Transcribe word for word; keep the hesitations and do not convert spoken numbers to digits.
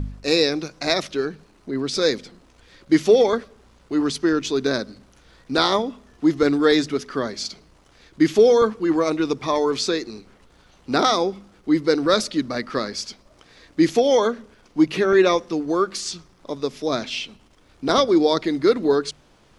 and after we were saved. Before, we were spiritually dead. Now, we've been raised with Christ. Before, we were under the power of Satan. Now, we've been rescued by Christ. Before, we carried out the works of the flesh. Now we walk in good works